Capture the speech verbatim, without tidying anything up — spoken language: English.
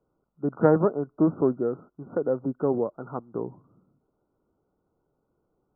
The driver and two soldiers inside the vehicle were unharmed though.